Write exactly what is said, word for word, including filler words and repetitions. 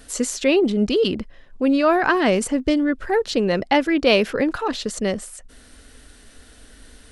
'Tis strange indeed, when your eyes have been reproaching them every day for incautiousness.